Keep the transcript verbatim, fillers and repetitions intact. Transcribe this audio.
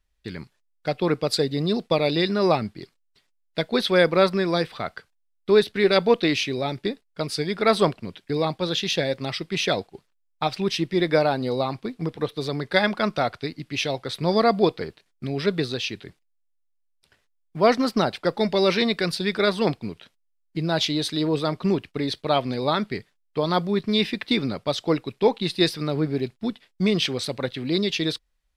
который подсоединил параллельно лампе. Такой своеобразный лайфхак. То есть при работающей лампе концевик разомкнут, и лампа защищает нашу пищалку. А в случае перегорания лампы мы просто замыкаем контакты, и пищалка снова работает, но уже без защиты. Важно знать, в каком положении концевик разомкнут. Иначе, если его замкнуть при исправной лампе, то она будет неэффективна, поскольку ток, естественно, выберет путь меньшего сопротивления через